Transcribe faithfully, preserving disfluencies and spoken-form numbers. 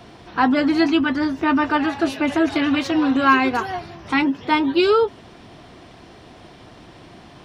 आप जल्दी जल्दी बता सब्सक्राइब कर दो, उसका स्पेशल सेलिब्रेशन वीडियो आएगा। Thank thank you.